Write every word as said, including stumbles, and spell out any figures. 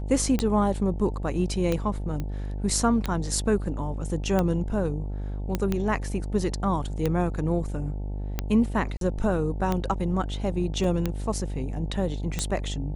This he derived from a book by E T A Hoffmann, who sometimes is spoken of as the German Poe, although he lacks the exquisite art of the American author. In fact, he is a Poe bound up in much heavy German philosophy and turgid introspection.